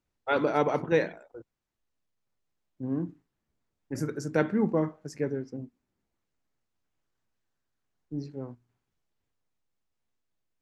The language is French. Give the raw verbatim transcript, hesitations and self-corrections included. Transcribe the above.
Ah, bah, ap- Après, mhm. Mais ça ça t'a plu ou pas? La cicatrisation. C'est différent.